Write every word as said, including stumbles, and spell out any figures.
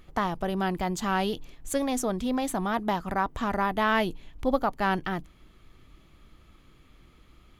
แต่ปริมาณการใช้ซึ่งในส่วนที่ไม่สามารถแบกรับภาระได้ผู้ประกอบการอาจ